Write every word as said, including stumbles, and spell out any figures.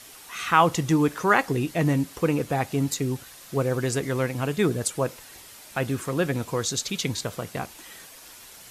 how to do it correctly and then putting it back into whatever it is that you're learning how to do. That's what I do for a living, of course, is teaching stuff like that.